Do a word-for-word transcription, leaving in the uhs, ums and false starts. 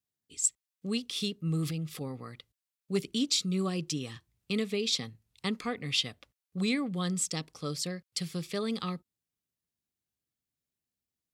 we keep moving forward. With each new idea, innovation, and partnership, we're one step closer to fulfilling our